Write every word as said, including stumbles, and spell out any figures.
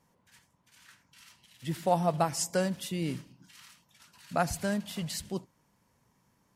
de forma bastante, bastante disputada.